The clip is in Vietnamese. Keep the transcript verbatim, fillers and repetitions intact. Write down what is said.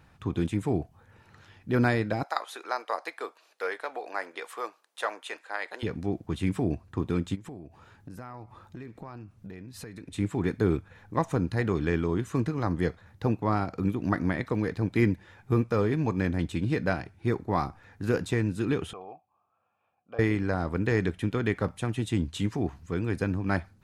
Thủ tướng Chính phủ. Điều này đã tạo sự lan tỏa tích cực tới các bộ ngành địa phương trong triển khai các nhiệm vụ của Chính phủ, Thủ tướng Chính phủ giao liên quan đến xây dựng chính phủ điện tử, góp phần thay đổi lề lối phương thức làm việc thông qua ứng dụng mạnh mẽ công nghệ thông tin, hướng tới một nền hành chính hiện đại, hiệu quả, dựa trên dữ liệu số. Đây là vấn đề được chúng tôi đề cập trong chương trình Chính phủ với người dân hôm nay.